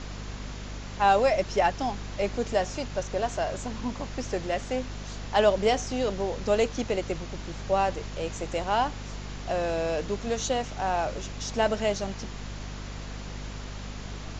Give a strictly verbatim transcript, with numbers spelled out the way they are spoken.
Ah ouais, et puis attends, écoute la suite parce que là, ça, ça va encore plus te glacer. Alors, bien sûr, bon, dans l'équipe, elle était beaucoup plus froide, et etc. Euh, donc, le chef a, je, je l'abrège un petit